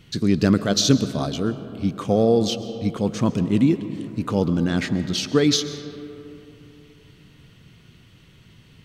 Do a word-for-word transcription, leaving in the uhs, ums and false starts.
basically a Democrat sympathizer. He calls, he called Trump an idiot. He called him a national disgrace.